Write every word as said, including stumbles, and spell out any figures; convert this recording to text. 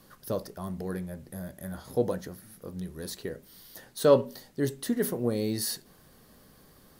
without the onboarding and, uh, and a whole bunch of, of new risk here. So there's two different ways